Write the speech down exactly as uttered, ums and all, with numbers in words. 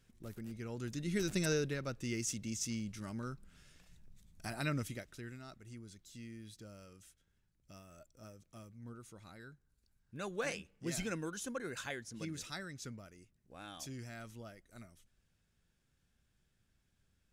like when you get older. Did you hear the thing the other day about the A C D C drummer? I, I don't know if he got cleared or not, but he was accused of uh, of, of murder for hire. No way. And, was yeah. he going to murder somebody, or he hired somebody? He was hiring somebody. Wow. To have like I don't know.